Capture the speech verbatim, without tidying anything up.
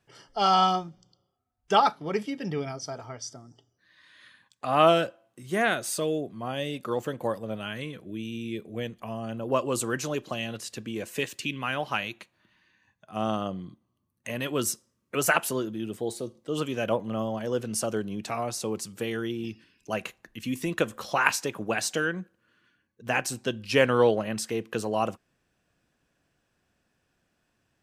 Um, Doc, what have you been doing outside of Hearthstone? Uh, yeah, so my girlfriend Cortland and I, we went on what was originally planned to be a fifteen mile hike. Um, and it was, it was absolutely beautiful. So those of you that don't know, I live in southern Utah, so it's very like, if you think of classic Western, that's the general landscape, because a lot of